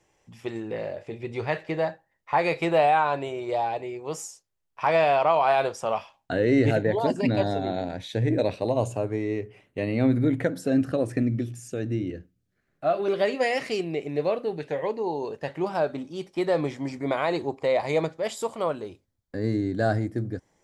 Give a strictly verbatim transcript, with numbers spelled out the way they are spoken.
في ال- في الفيديوهات كده حاجه كده يعني يعني بص، حاجه روعه يعني بصراحه. اي هذه بيحبوها زي الكبسه دي. اكلتنا الشهيرة خلاص هذه. يعني يوم تقول كبسة انت خلاص كأنك قلت السعودية. اه، والغريبه يا اخي ان ان برضه بتقعدوا تاكلوها بالايد كده، مش مش بمعالق وبتاع، هي ما تبقاش سخنه ولا ايه؟ اي لا هي تبقى